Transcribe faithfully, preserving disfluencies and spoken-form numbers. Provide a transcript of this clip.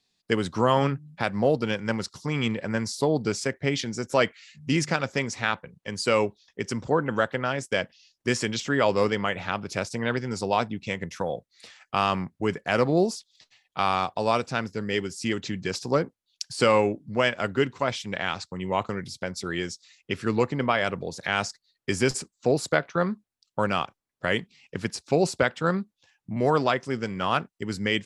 that was grown, had mold in it, and then was cleaned and then sold to sick patients. It's like these kind of things happen. And so it's important to recognize that this industry, although they might have the testing and everything, there's a lot you can't control. Um, with edibles, uh, a lot of times they're made with C O two distillate. So when a good question to ask when you walk into a dispensary is, if you're looking to buy edibles, ask, is this full spectrum or not, right? If it's full spectrum, more likely than not, it was made